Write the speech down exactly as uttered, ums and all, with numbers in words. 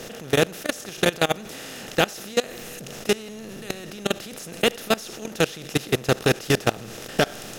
werden, festgestellt haben, dass wir den, äh, die Notizen etwas unterschiedlich interpretiert haben. Ja.